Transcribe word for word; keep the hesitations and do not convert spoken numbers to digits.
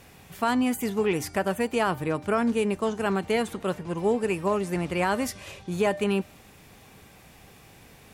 Φάνειας της Βουλής. Καταθέτει αύριο ο πρώην Γενικός Γραμματέας του Πρωθυπουργού Γρηγόρης Δημητριάδης για την